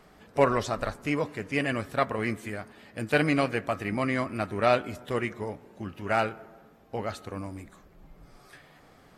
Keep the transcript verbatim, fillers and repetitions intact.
por los atractivos que tiene nuestra provincia en términos de patrimonio natural, histórico, cultural o gastronómico.